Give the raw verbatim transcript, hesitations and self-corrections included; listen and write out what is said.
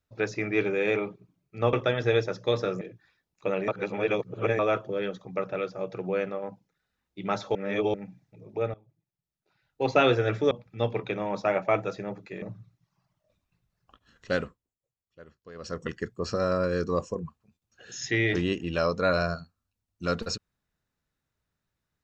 prescindir de él. No, pero también se ve esas cosas de- con el dinero que es un modelo dólar, podríamos comprar tal vez a otro bueno y más joven. Bueno, vos sabes, en el fútbol, no porque no nos haga falta, sino porque Claro, claro, puede pasar cualquier cosa de todas formas. sí, Oye, y la otra, la otra